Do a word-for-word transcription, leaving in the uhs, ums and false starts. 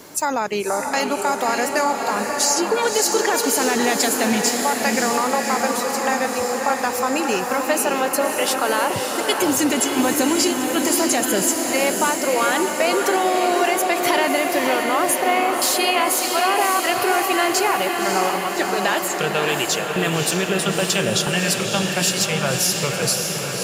salariilor a educatoare de opt ani. Și cum vă descurcați cu salariile acestea mici? Foarte greu, noroc, avem susținere din partea familiei. Profesor, învățăm preșcolar. De cât timp sunteți în învățământ și protestați astăzi? De patru ani, pentru respectarea drepturilor noastre și asigurarea drepturilor financiare până la urmă. Ce predați? Predau religie. Nemulțumirile sunt aceleași. Ne descurcăm ca și ceilalți profesori.